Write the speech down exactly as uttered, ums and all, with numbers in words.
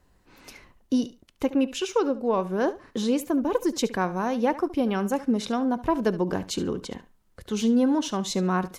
I tak mi przyszło do głowy, że jestem bardzo ciekawa, jak o pieniądzach myślą naprawdę bogaci ludzie, którzy nie muszą się martwić